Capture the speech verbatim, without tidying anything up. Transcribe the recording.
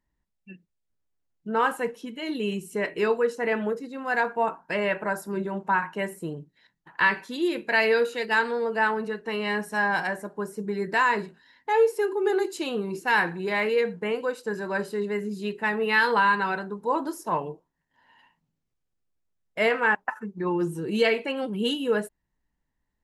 Nossa, que delícia! Eu gostaria muito de morar po- é, próximo de um parque assim. Aqui, para eu chegar num lugar onde eu tenha essa, essa possibilidade, é uns cinco minutinhos, sabe? E aí é bem gostoso. Eu gosto, às vezes, de caminhar lá na hora do pôr do sol. É maravilhoso. E aí tem um rio, assim,